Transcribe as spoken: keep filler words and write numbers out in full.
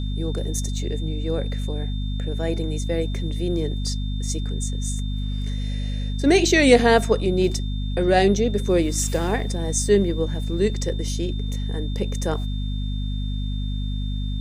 Yoga Institute of New York for providing these very convenient sequences. So make sure you have what you need around you before you start. I assume you will have looked at the sheet and picked up